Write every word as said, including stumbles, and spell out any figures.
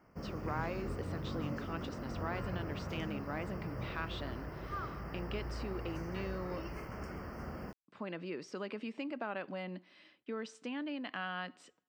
to rise essentially in consciousness, rise in understanding, rise in compassion, and get to a new point of view. So like if you think about it, when you're standing at